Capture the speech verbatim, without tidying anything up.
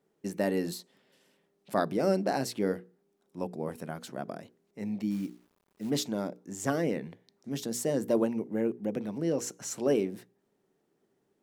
is that is far beyond, but ask your local Orthodox rabbi. In the in Mishnah Zion, the Mishnah says that when Re- Rebbe Gamliel's slave